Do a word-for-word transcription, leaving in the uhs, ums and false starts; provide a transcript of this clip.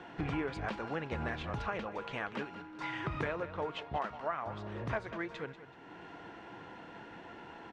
Two years after winning a national title with Cam Newton, Baylor coach Art Briles has agreed to an